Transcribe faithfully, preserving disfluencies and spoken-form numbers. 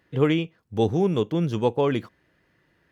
ধৰি বহু নতুন যুৱকৰ লিখন